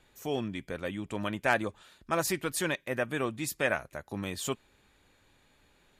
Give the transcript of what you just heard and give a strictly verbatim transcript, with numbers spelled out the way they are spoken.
fondi per l'aiuto umanitario, ma la situazione è davvero disperata, come sottolineato